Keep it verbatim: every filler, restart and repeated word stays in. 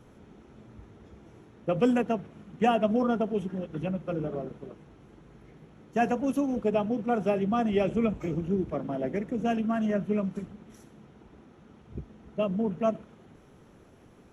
د بل نه بیا د مور نه تاسو کوم د جنت په دروازه خلاص چا تاسو کو کدا مور پر ظالمان یا ظلم کوي حضور فرمایله اگر که ظالمان یا ظلم کوي دا مور پر